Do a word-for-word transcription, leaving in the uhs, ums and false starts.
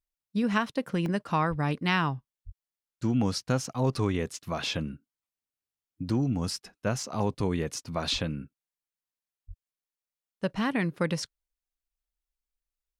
You have to clean the car right now. Du musst das Auto jetzt waschen. Du musst das Auto jetzt waschen. The pattern for describing